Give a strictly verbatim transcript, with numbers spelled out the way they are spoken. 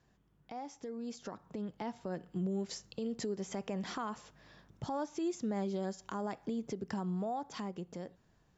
As the restructuring effort moves into the second half, policy measures are likely to become more targeted.